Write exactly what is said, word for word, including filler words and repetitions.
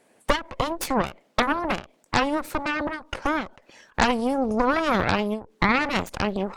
Step into it. Own it. Are you a phenomenal cook? Are you loyal? Are you honest? Are you